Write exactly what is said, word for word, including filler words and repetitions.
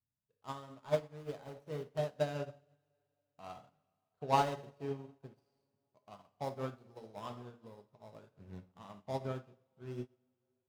Um, I agree. I'd say Pat Bev, uh, Kawhi at the two, because uh, Paul George is a little longer, a little taller. Mm-hmm. Um, Paul George at three,